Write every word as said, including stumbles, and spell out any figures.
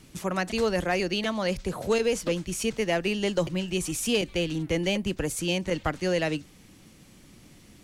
Informativo de Radio Dínamo de este jueves veintisiete de abril del dos mil diecisiete, el intendente y presidente del Partido de la Victoria